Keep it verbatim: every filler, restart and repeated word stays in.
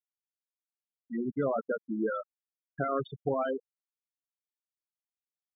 Here we go. I've got the uh, power supply